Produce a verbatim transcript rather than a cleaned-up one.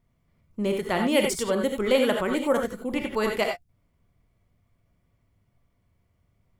நேத்து தண்ணி அடிச்சிட்டு வந்து பிள்ளைங்களை பள்ளிக்கூடத்துக்கு கூட்டிட்டு போயிருக்க.